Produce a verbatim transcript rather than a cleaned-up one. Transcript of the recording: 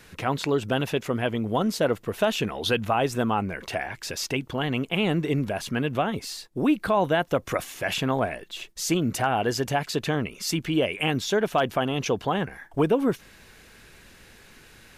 Counselors benefit from having one set of professionals advise them on their tax, estate planning, and investment advice. We call that the professional edge. Sean Todd is a tax attorney, C P A, and certified financial planner with over